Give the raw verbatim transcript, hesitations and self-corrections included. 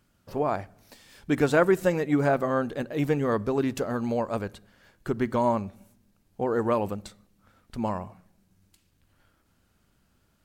Why? Because everything that you have earned, and even your ability to earn more of it, could be gone or irrelevant tomorrow.